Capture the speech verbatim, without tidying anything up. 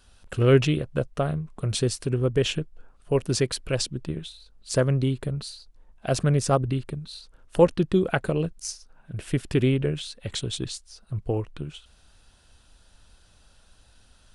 Clergy at that time consisted of a bishop, forty-six presbyters, seven deacons, as many subdeacons, forty-two acolytes, and fifty readers, exorcists, and porters.